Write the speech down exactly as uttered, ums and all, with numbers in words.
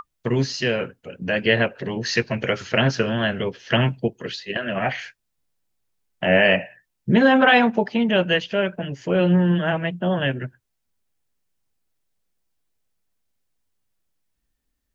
Prússia, da Guerra Prússia contra a França, eu não lembro, franco-prussiano, eu acho. É, me lembra aí um pouquinho da, da história, como foi, eu não, realmente não lembro.